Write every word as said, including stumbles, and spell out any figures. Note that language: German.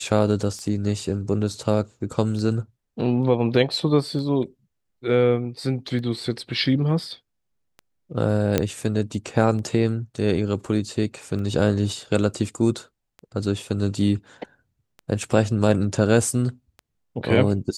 Schade, dass die nicht in den Bundestag gekommen sind. Und warum denkst du, dass sie so ähm, sind, wie du es jetzt beschrieben hast? Äh, ich finde die Kernthemen der ihrer Politik finde ich eigentlich relativ gut. Also ich finde die entsprechen meinen Interessen Okay. und